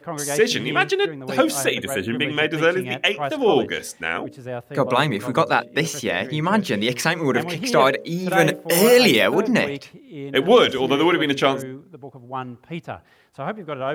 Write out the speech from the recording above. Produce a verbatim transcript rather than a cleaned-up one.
decision. Imagine a host city decision being made as early as the eighth of August now. God blame me, if we got that this year, can you imagine? The excitement would have kick-started even earlier, wouldn't it? It would, although there would have been a chance. The book of First Peter. So I hope you've got it open.